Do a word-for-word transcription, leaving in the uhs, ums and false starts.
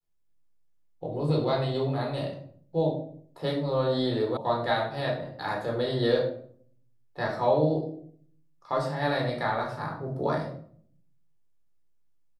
ผมรู้สึกว่าในยุคนั้นเนี่ยพวกเทคโนโลยีหรือว่าอุปกรณ์การแพทย์เนี่ยอาจจะไม่ได้เยอะแต่เขาเขาใช้อะไรในการรักษาผู้ป่วย